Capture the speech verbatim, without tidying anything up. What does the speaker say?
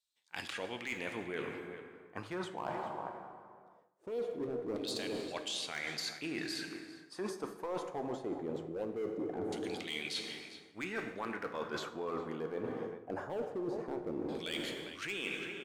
and probably never will. And here's why. First, we have to understand what science is. Since the first Homo sapiens wandered the African plains, we have wondered about this world we live in and how things happen. Like rain,